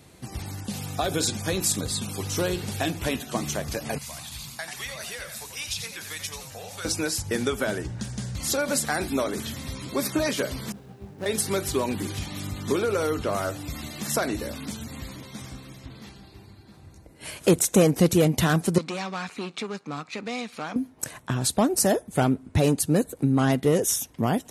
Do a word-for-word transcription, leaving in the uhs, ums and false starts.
I visit Paintsmiths for trade and paint contractor advice. And we are here for each individual or business in the valley. Service and knowledge. With pleasure. Paintsmiths Long Beach. Bulalo Drive, Sunnydale. It's ten thirty and time for the D I Y feature with Mark Jabay from our sponsor, from Paintsmith, Midas, right?